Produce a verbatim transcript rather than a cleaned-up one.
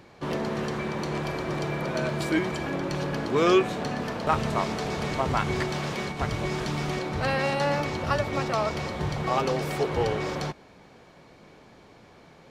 Uh, food, world, laptop, my Mac, MacBook. Uh, I love my dog. I love football.